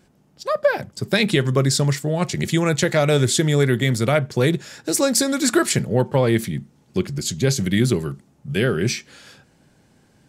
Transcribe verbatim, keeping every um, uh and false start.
It's not bad. So thank you everybody so much for watching. If you want to check out other simulator games that I've played, there's links in the description. Or probably if you look at the suggested videos over there-ish.